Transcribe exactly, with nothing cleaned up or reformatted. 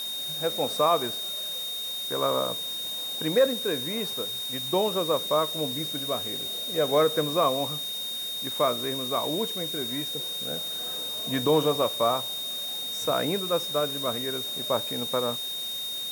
responsáveis pela primeira entrevista de Dom Josafá como bispo de Barreiras. E agora temos a honra de fazermos a última entrevista, né, de Dom Josafá, saindo da cidade de Barreiras e partindo para